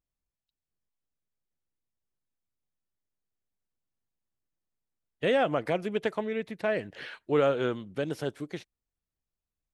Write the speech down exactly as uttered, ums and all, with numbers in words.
Ja, ja, man kann sie mit der Community teilen. Oder ähm, wenn es halt wirklich